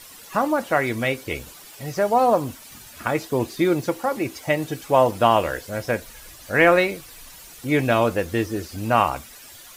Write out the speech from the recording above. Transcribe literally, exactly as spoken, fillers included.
how much are you making? And he said, well, I'm a high school student, so probably ten to twelve dollars. And I said, really? You know that this is not